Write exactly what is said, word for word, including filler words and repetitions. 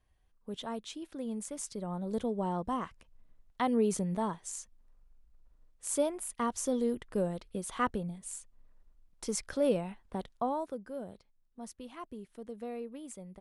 which I chiefly insisted on a little while back, and reasoned thus. Since absolute good is happiness, 'tis clear that all the good must be happy for the very reason that